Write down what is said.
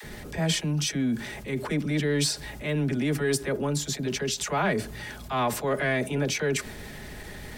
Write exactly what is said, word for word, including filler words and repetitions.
passion to equip leaders and believers that wants to see the church thrive uh, for uh, in the church.